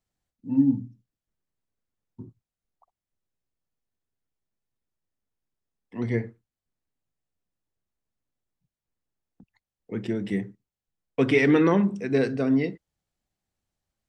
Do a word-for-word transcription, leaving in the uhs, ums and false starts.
Hmm. Ok, ok, ok. Ok, et maintenant, le dernier.